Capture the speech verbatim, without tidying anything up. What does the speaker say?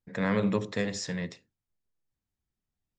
كان عامل دور تاني السنة دي.